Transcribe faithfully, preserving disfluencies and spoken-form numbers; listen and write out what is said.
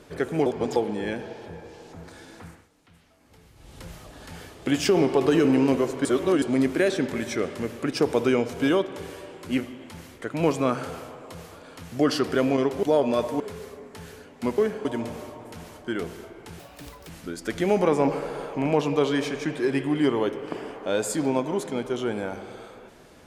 как можно плавнее. Плечо мы подаем немного вперед. Ну, мы не прячем плечо, мы плечо подаем вперед и как можно больше прямой рукой плавно отводим. Мы ходим вперед. То есть таким образом мы можем даже еще чуть регулировать силу нагрузки, натяжения.